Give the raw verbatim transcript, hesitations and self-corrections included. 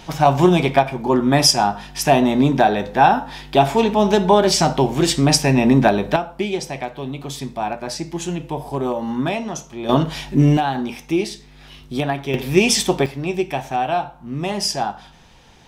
θα βρουν και κάποιο γκολ μέσα στα ενενήντα λεπτά, και αφού λοιπόν δεν μπόρεσες να το βρεις μέσα στα ενενήντα λεπτά, πήγε στα εκατόν είκοσι στην παράταση, που ήσουν υποχρεωμένος πλέον να ανοιχτείς για να κερδίσεις το παιχνίδι καθαρά μέσα